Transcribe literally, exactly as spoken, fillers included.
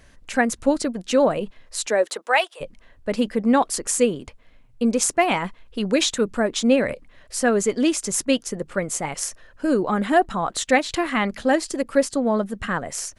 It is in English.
Transported with joy, strove to break it, but he could not succeed. In despair, he wished to approach near it, so as at least to speak to the princess, who, on her part, stretched her hand close to the crystal wall of the palace.